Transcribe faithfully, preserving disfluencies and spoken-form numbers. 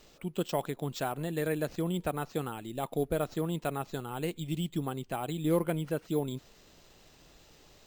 tutto ciò che concerne le relazioni internazionali, la cooperazione internazionale, i diritti umanitari, le organizzazioni